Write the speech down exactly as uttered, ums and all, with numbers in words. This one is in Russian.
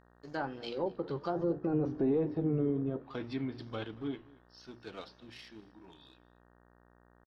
Данный опыт указывает на настоятельную необходимость борьбы с этой растущей угрозой.